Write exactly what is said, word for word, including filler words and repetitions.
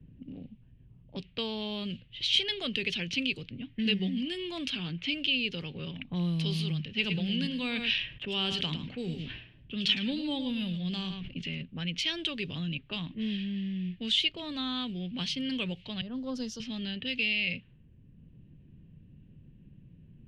뭐 어떤 쉬는 건 되게 잘 챙기거든요. 근데 음. 먹는 건 잘 안 챙기더라고요. 어. 저 스스로한테. 제가 먹는 걸 좋아하지도 않고 좀 잘못 먹으면 워낙 이제 많이 체한 적이 많으니까 음. 뭐 쉬거나 뭐 맛있는 걸 먹거나 이런 것에 있어서는 되게